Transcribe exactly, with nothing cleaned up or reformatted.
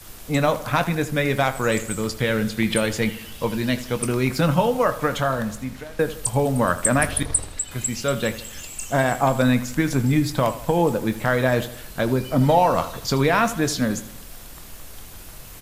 You know, happiness may evaporate for those parents rejoicing over the next couple of weeks when homework returns, the dreaded homework. And actually, because the subject uh, of an exclusive News Talk poll that we've carried out uh, with Amárach. So we asked listeners